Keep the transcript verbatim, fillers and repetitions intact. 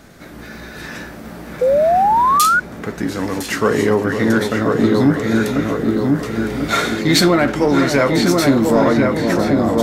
Put these in a little tray over here so I don't use them. Usually when I pull these out, these two volume control knobs